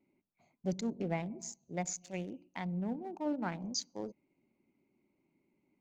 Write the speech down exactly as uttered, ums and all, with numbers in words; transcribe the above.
The two events, less trade and no more gold mines, forced